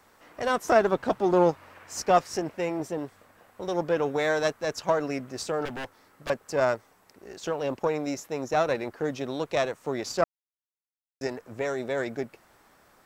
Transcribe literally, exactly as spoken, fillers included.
And outside of a couple little scuffs and things and a little bit of wear, that, that's hardly discernible. But uh, certainly I'm pointing these things out. I'd encourage you to look at it for yourself. It's in very, very good